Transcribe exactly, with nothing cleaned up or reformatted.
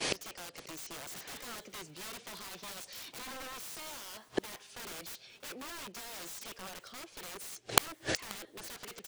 You take a look at these heels. Look at these beautiful high heels. And when we saw that footage, it really does take a lot of confidence and talent. Let's not forget the